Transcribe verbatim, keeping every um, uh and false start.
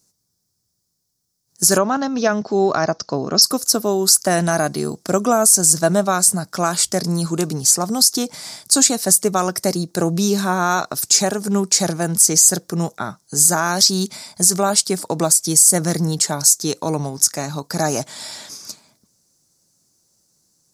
S Romanem Jankou a Radkou Roskovcovou jste na Radiu Proglas. Zveme vás na Klášterní hudební slavnosti, což je festival, který probíhá v červnu, červenci, srpnu a září, zvláště v oblasti severní části Olomouckého kraje.